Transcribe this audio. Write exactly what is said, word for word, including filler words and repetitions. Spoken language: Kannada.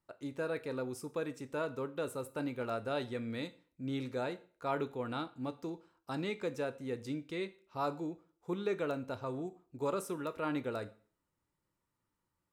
ಇತರ ಕೆಲವು ಸುಪರಿಚಿತ ದೊಡ್ಡ ಸಸ್ತನಿಗಳಾದ ಎಮ್ಮೆ, ನೀಲ್ಗಾಯ್, ಕಾಡುಕೋಣ ಮತ್ತು ಅನೇಕ ಜಾತಿಯ ಜಿಂಕೆ ಹಾಗೂ ಹುಲ್ಲೆಗಳಂತಹವು ಗೊರಸುಳ್ಳ ಪ್ರಾಣಿಗಳಾಗಿವೆ.